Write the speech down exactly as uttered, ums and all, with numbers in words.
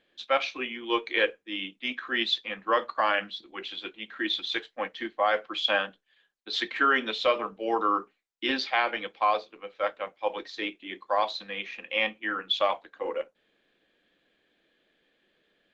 Especially you look at the decrease in drug crimes, which is a decrease of six point two five percent. The securing the southern border is having a positive effect on public safety across the nation and here in South Dakota.